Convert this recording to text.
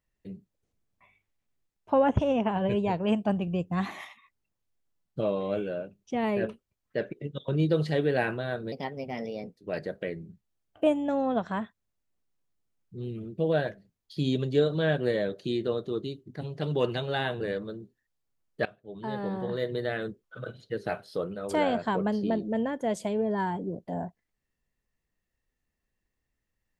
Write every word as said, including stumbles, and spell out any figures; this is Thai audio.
เพราะว่าเท่ค่ะเลยอยากเล่นตอนเด็กๆนะอ๋อเหรอใช่แต่แต่เปียโนนี่ต้องใช้เวลามากไหมครับในการเรียนกว่าจะเป็นเปียโนเหรอคะอืมเพราะว่าคีย์มันเยอะมากเลยอะคีย์ตัวตัวที่ทั้งทั้งบนทั้งล่างเลยมันจากผมอ่เนี่ยผมคงเล่นาไม่ได้มันจะสับสนเอาเวใช่ลาค่ะมันกดคีย์มันมันน่าจะใช้เวลาอยู่แต่